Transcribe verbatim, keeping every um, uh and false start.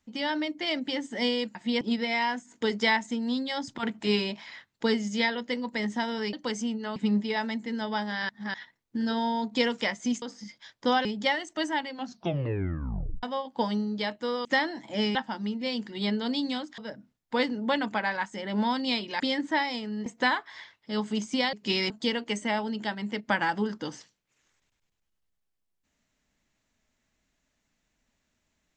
Definitivamente empiezo eh, ideas pues ya sin niños porque pues ya lo tengo pensado de pues sí, no, definitivamente no van a, a- no quiero que asistan toda, ya después haremos como con ya todos están eh, la familia incluyendo niños pues bueno para la ceremonia y la piensa en esta eh, oficial que quiero que sea únicamente para adultos.